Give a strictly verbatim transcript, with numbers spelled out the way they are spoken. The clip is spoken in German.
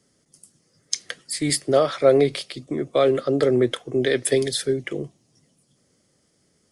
Sie ist nachrangig gegenüber allen anderen Methoden der Empfängnisverhütung.